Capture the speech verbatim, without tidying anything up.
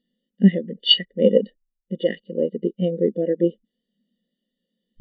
I have been checkmated, ejaculated the angry Butterby.